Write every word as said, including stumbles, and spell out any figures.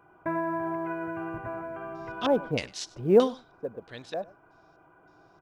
"I can't steal," said the princess.